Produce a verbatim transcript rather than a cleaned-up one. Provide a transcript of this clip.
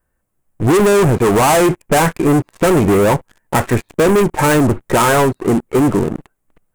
Willow has arrived back in Sunnydale after spending time with Giles in England.